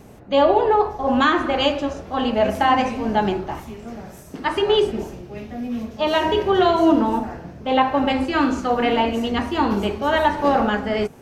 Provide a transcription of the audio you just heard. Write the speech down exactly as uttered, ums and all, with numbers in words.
de uno o más derechos o libertades fundamentales. Asimismo, el artículo uno de la Convención sobre la eliminación de todas las formas de